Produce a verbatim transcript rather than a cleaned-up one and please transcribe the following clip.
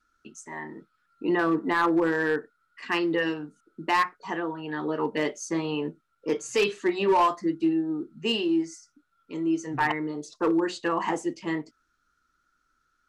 And, you know, now we're kind of backpedaling a little bit, saying it's safe for you all to do these in these environments, but we're still hesitant